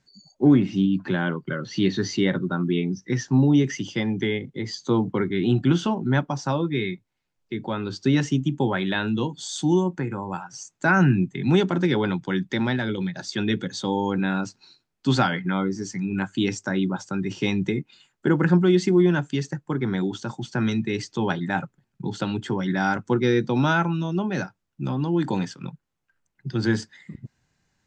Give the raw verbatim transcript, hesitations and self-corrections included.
Uy, sí, claro, claro, sí, eso es cierto también. Es muy exigente esto porque incluso me ha pasado que, que cuando estoy así tipo bailando, sudo pero bastante. Muy aparte que, bueno, por el tema de la aglomeración de personas, tú sabes, ¿no? A veces en una fiesta hay bastante gente, pero por ejemplo yo si voy a una fiesta es porque me gusta justamente esto bailar. Me gusta mucho bailar porque de tomar no, no me da, no, no voy con eso, ¿no? Entonces...